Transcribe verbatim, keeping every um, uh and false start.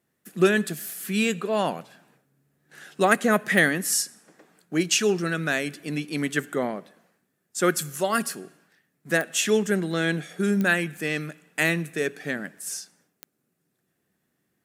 learn to fear God. Like our parents, we children are made in the image of God. So it's vital that children learn who made them and their parents.